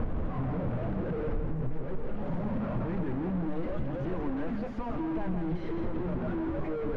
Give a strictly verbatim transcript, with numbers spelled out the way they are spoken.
Rue de Ligné, zéro neuf, cent Tamy.